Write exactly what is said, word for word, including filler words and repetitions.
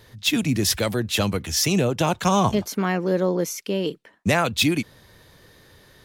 Judy discovered Chumba Casino dot com. It's my little escape. Now Judy...